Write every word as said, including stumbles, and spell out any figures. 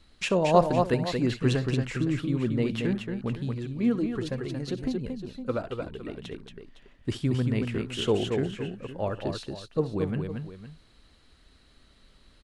Shaw often thinks he is presenting true human nature when he is merely presenting his opinions about human nature. The human nature of soldiers, of artists, of women.